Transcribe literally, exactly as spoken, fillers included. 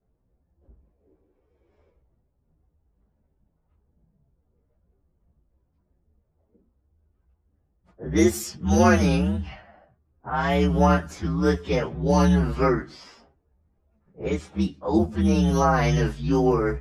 This morning, I want to look at one verse. It's the opening line of your